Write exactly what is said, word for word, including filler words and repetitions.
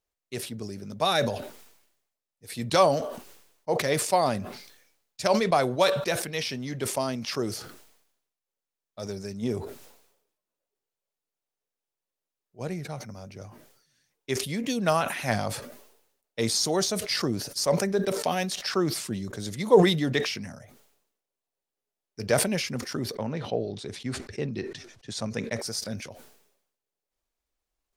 if you believe in the Bible. If you don't, okay, fine. Tell me by what definition you define truth other than you. What are you talking about, Joe? If you do not have a source of truth, something that defines truth for you, because if you go read your dictionary, the definition of truth only holds if you've pinned it to something existential.